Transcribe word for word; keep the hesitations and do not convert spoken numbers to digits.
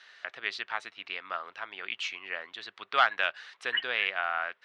呃，特别是帕斯提联盟，他们有一群人就是不断的针对呃